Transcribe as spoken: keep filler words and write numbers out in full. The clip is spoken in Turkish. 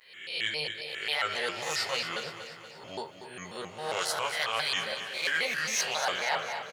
Bu